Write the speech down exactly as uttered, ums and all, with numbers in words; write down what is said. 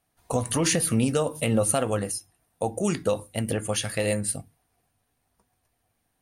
Construye su nido en los árboles, oculto entre el follaje denso.